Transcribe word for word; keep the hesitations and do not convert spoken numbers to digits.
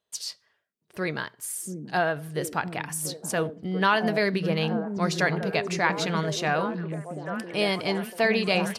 three months of this podcast. So not in the very beginning. We're starting to pick up traction on the show. And in thirty days